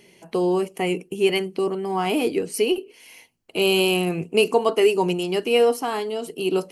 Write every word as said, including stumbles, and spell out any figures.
todo está, gira en torno a ellos, ¿sí? Eh, mi- como te digo, mi niño tiene dos años y los